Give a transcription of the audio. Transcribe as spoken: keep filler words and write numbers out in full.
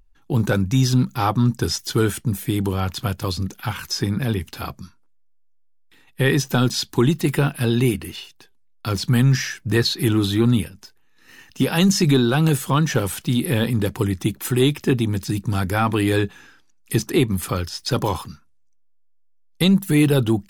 und an diesem Abend des zwölften Februar zweitausendachtzehn erlebt haben. Er ist als Politiker erledigt, als Mensch desillusioniert. Die einzige lange Freundschaft, die er in der Politik pflegte, die mit Sigmar Gabriel, ist ebenfalls zerbrochen. Entweder du